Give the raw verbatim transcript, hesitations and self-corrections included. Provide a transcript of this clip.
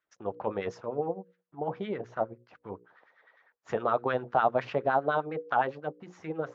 No começo eu morria, sabe, tipo, você não aguentava chegar na metade da piscina,